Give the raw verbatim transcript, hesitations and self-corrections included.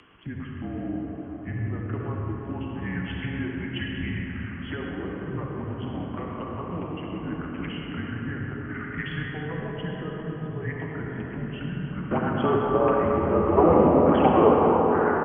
И что, именно команды ГОСТ и секретные чеки вся власть находится в руках одного человека, то есть президента. И все полномочия, соответственно, и по Конституции приводятся на его государства.